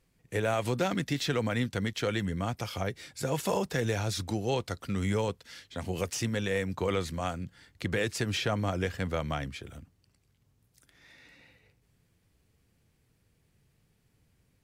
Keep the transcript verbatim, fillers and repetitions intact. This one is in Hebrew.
אלא העבודה האמיתית של אומנים, תמיד שואלים ממה אתה חי, זה ההופעות האלה הסגורות, הקנויות, שאנחנו רצים אליהם כל הזמן, כי בעצם שם הלחם והמים שלנו.